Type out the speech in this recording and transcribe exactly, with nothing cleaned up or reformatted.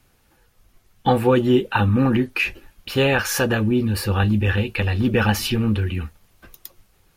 Envoyé à Montluc, Pierre Sadawi ne sera libéré qu'à la libération de Lyon.